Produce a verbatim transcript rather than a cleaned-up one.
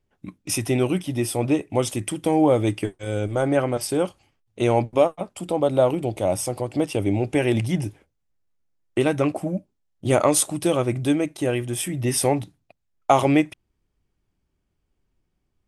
C'était une rue qui descendait. Moi, j'étais tout en haut avec euh, ma mère, ma sœur. Et en bas, tout en bas de la rue, donc à cinquante mètres, il y avait mon père et le guide. Et là, d'un coup, il y a un scooter avec deux mecs qui arrivent dessus. Ils descendent armés.